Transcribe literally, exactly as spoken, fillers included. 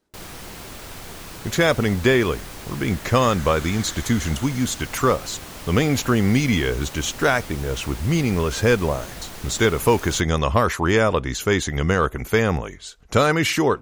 It's happening daily. We're being conned by the institutions we used to trust. The mainstream media is distracting us with meaningless headlines instead of focusing on the harsh realities facing American families. Time is short.